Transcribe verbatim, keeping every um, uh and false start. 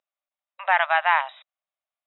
Barbadas.